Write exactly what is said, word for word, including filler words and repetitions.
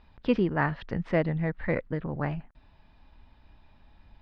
Kitty laughed and said in her pert little way,